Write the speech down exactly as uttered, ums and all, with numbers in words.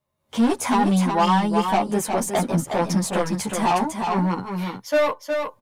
Can you tell me why you felt this was an important story to tell? Mm-hmm. So, so